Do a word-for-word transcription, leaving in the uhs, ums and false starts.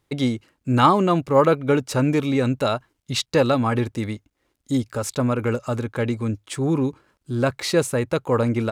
ಗಿ ನಾವ್ ನಮ್ ಪ್ರಾಡಕ್ಟ್ಗಳ್ ಛಂದಿರ್ಲಿ ಅಂತ ಇಷ್ಟೆಲ್ಲಾ ಮಾಡಿರ್ತೀವಿ, ಈ ಕಸ್ಟಮರ್ಗಳ್ ಅದ್ರ್ ಕಡಿಗ್ ಒಂಚೂರು ಲಕ್ಷ್ಯ ಸೈತ ಕೊಡಂಗಿಲ್ಲಾ.